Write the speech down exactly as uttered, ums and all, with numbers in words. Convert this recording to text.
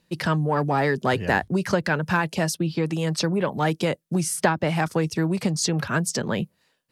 become more wired like yeah. that. We click on a podcast, we hear the answer, we don't like it, we stop it halfway through, we consume constantly.